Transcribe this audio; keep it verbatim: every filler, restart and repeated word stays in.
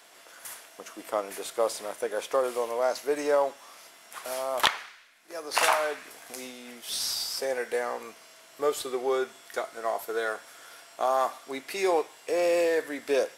which we kind of discussed, and I think I started on the last video. Uh, the other side, we sanded down most of the wood, gotten it off of there. Uh, we peeled every bit